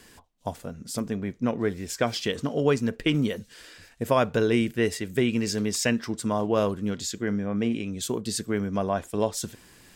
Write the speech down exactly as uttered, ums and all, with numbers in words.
often, something we've not really discussed yet. It's not always an opinion. If I believe this, if veganism is central to my world and you're disagreeing with my meat eating, you're sort of disagreeing with my life philosophy.